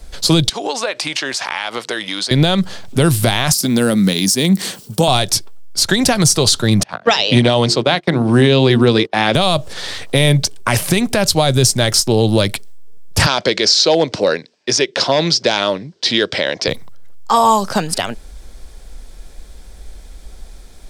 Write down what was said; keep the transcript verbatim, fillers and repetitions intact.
So the tools that teachers have, if they're using them, they're vast and they're amazing, but screen time is still screen time, right? You know, and so that can really, really add up. And I think that's why this next little like topic is so important, is it comes down to your parenting. All comes down.